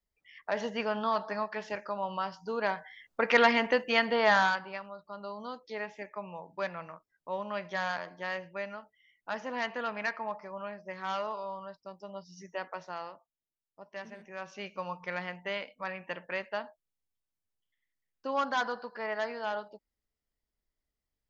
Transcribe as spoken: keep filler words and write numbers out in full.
A veces digo, no, tengo que ser como más dura, porque la gente tiende a, digamos, cuando uno quiere ser como bueno, ¿no? O uno ya, ya es bueno, a veces la gente lo mira como que uno es dejado o uno es tonto, no sé si te ha pasado o te has Ujú. sentido así, como que la gente malinterpreta tu bondad o tu querer ayudar o tu